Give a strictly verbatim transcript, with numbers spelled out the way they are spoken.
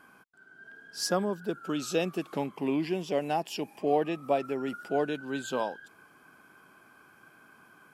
Some of the presented conclusions are not supported by the reported results.